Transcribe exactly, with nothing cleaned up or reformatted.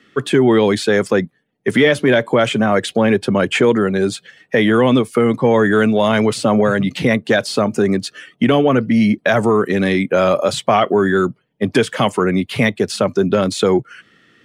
Or two, we always say, if like, if you ask me that question, how I explain it to my children is, hey, you're on the phone call or you're in line with somewhere and you can't get something. It's, you don't want to be ever in a, uh, a spot where you're in discomfort and you can't get something done. So